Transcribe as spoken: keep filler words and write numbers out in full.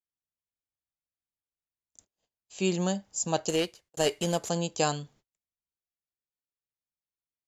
фильмы смотреть про инопланетян